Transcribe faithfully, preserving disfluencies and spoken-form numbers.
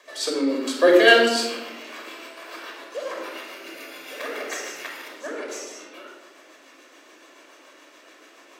Some spray cans.